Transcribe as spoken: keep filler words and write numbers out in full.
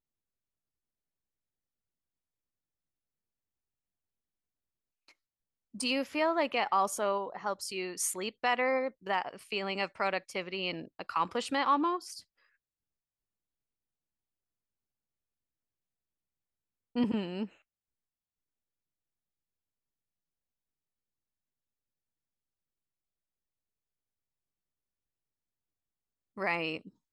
Do you feel like it also helps you sleep better, that feeling of productivity and accomplishment almost? Hmm. Right.